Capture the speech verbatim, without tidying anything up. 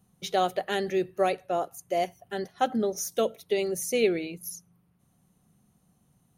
After Andrew Breitbart's death, and Hudnall stopped doing the series.